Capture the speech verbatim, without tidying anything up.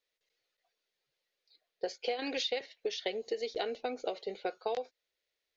Das Kerngeschäft beschränkte sich anfangs auf den Verkauf